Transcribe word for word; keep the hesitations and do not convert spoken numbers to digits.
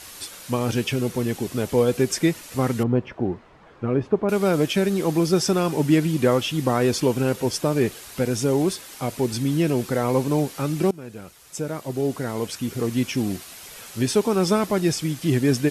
Má řečeno poněkud nepoeticky tvar domečku. Na listopadové večerní obloze se nám objeví další bájeslovné postavy Perzeus a pod zmíněnou královnou Andromeda, dcera obou královských rodičů. Vysoko na západě svítí hvězdy